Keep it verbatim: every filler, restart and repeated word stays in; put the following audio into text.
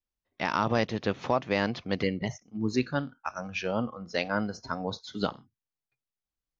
Er arbeitete fortwährend mit den besten Musikern, Arrangeuren und Sängern des Tangos zusammen.